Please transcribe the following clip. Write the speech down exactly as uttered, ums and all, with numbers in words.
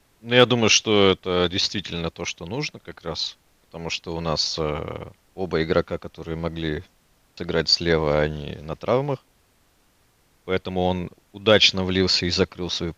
Ну, я думаю, что это действительно то, что нужно как раз, потому что у нас э, оба игрока, которые могли сыграть слева, они на травмах, поэтому он удачно влился и закрыл свою